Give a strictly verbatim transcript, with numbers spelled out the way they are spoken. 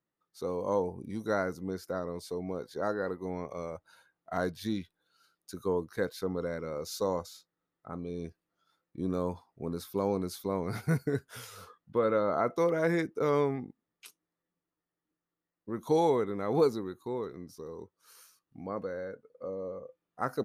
So, oh, you guys missed out on so much. I gotta go on uh, I G to go catch some of that uh, sauce. I mean, you know, when it's flowing, it's flowing. But uh, I thought I hit um, record and I wasn't recording, so my bad. Uh, I could